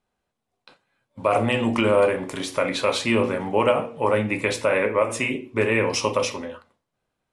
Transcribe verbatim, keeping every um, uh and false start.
Barne nukleoaren kristalizazio denbora oraindik ez da ebatzi bere osotasunean.